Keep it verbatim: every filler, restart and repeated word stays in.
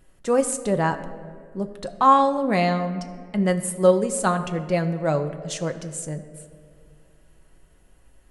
Joyce stood up, looked all around, and then slowly sauntered down the road a short distance.